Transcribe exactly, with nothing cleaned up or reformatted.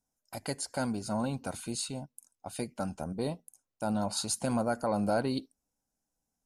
Aquests canvis en la interfície afecten també tant el sistema de calendari.